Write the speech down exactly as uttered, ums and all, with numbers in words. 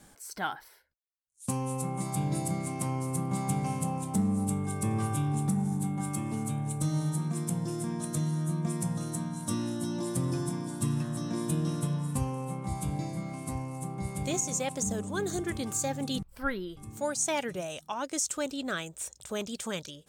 stuff. This is episode one hundred seventy-three for Saturday, August twenty-ninth, twenty twenty.